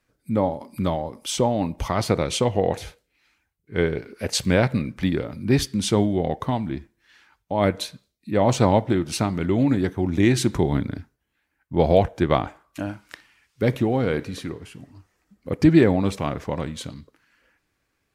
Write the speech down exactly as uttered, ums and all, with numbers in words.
når, når sorgen presser dig så hårdt, øh, at smerten bliver næsten så uoverkommelig, og at jeg også har oplevet det sammen med Lone, jeg kan jo læse på hende, hvor hårdt det var. Ja. Hvad gjorde jeg i de situationer? Og det vil jeg understrege for dig, Isam.